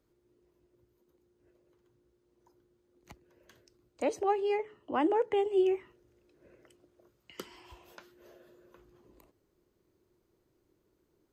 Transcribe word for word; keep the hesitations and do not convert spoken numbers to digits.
There's more here. One more pin here.